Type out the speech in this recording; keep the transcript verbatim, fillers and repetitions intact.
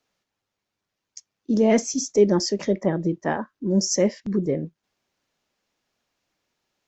Il est assisté d'un secrétaire d'État, Moncef Boudem.